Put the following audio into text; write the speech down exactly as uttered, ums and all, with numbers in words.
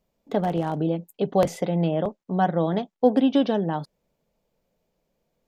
È variabile e può essere nero, marrone o grigio-giallastro.